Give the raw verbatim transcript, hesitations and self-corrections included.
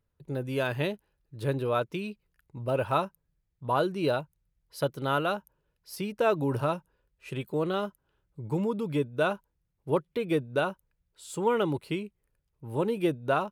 नदियाँ हैं झंजवाती, बरहा, बाल्दिया, सतनाला, सीतागुढ़ा, श्रीकोना, गुमुदुगेद्दा, वोट्टिगेद्दा, सुवर्णमुखी, वोनिगेद्दा